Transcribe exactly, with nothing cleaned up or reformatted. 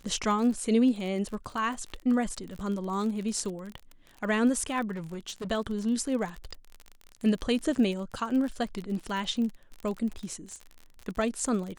The strong, sinewy hands were clasped and rested upon the long, heavy sword, around the scabbard of which the belt was loosely wrapped, and the plates of mail caught and reflected in flashing, broken pieces, the bright sunlight